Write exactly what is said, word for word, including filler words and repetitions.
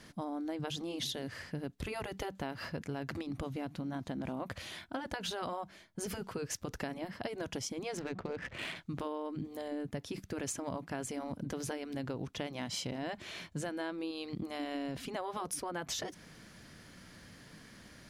o najważniejszych priorytetach dla gmin powiatu na ten rok, ale także o zwykłych spotkaniach, a jednocześnie niezwykłych, bo takich, które są okazją do wzajemnego uczenia się. Za nami finałowa odsłona trzecia.